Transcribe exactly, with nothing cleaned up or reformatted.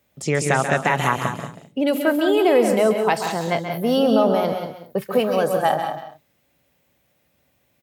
to yourself that that happened? You know, for me, there is no question that the moment with Queen Elizabeth